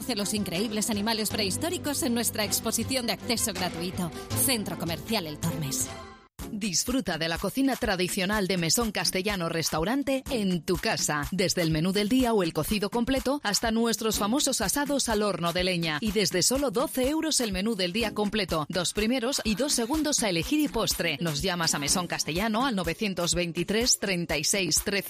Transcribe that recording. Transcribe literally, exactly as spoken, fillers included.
de los increíbles animales prehistóricos en nuestra exposición de acceso gratuito. Centro Comercial El Tormes. Disfruta de la cocina tradicional de Mesón Castellano Restaurante en tu casa. Desde el menú del día o el cocido completo hasta nuestros famosos asados al horno de leña. Y desde solo doce euros el menú del día completo. Dos primeros y dos segundos a elegir y postre. Nos llamas a Mesón Castellano al novecientos veintitrés, treinta y seis, trece